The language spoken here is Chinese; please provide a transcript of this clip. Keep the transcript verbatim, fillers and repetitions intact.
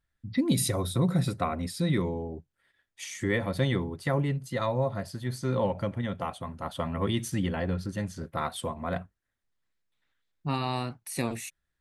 就你小时候开始打，你是有学，好像有教练教哦，还是就是哦跟朋友打双打双，然后一直以来都是这样子打双嘛的？啊、小学。